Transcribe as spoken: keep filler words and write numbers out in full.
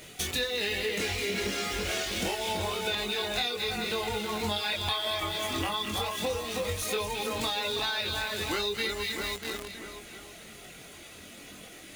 Stay more than you'll ever know. My arms long to hold you, so my life will be.